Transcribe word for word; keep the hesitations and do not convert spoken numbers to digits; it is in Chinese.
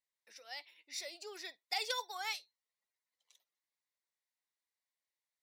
谁谁就是胆小鬼！